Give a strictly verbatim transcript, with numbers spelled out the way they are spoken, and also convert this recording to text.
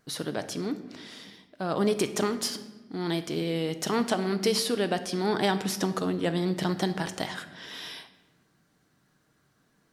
sur le bâtiment. Euh, on était trente. On était trente à monter sur le bâtiment et en plus, donc, il y avait une trentaine par terre.